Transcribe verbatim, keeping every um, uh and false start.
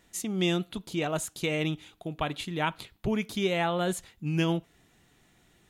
que elas querem compartilhar, porque elas não